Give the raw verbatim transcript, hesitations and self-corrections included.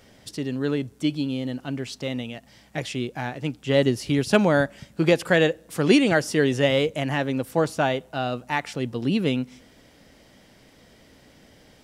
Interested in really digging in and understanding it. Actually, uh, I think Jed is here somewhere, who gets credit for leading our Series A and having the foresight of actually believing